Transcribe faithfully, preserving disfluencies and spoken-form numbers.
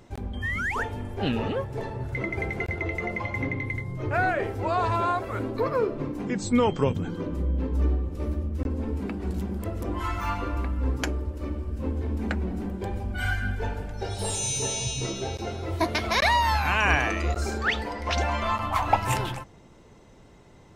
Hey, what happened? It's no problem.